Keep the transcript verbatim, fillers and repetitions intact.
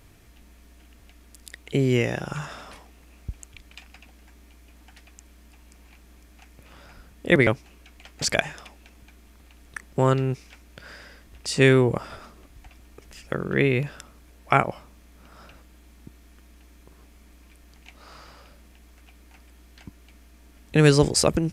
Yeah. Here we go. This guy. One, two, three. Wow. Anyways, level seven.